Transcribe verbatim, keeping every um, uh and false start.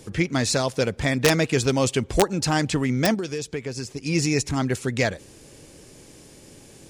repeat myself that a pandemic is the most important time to remember this because it's the easiest time to forget it.